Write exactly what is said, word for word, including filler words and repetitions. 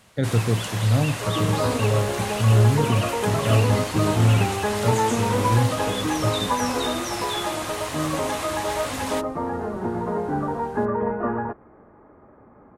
Это тот сигнал, который посылает всему миру, указывает его царство